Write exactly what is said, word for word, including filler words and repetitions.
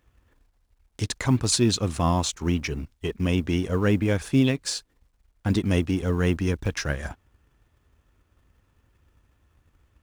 It compasses a vast region. It may be Arabia Felix, and it may be Arabia Petraea.